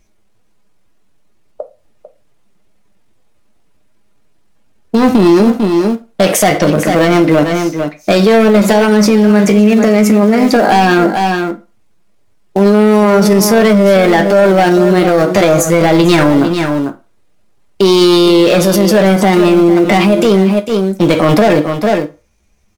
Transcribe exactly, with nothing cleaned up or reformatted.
Uh-huh, uh-huh. Exacto, porque Exacto. por ejemplo, por ejemplo, ellos le estaban haciendo mantenimiento en ese momento a, a unos sensores de la tolva número tres de la línea uno. Y esos sensores están en cajetín de control, de control.